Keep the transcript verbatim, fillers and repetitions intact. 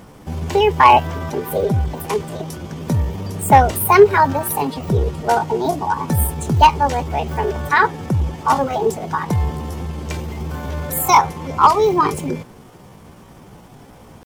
clear part, you can see it's empty. So somehow this centrifuge will enable us to get the liquid from the top all the way into the bottom. So we always want to